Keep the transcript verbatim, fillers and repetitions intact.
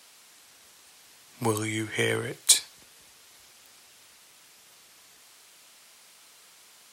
Will you hear it?